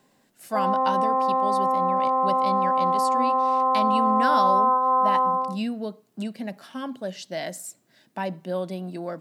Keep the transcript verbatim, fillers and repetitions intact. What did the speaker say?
from other people's within your within your industry, and you know that you will you can accomplish this by building your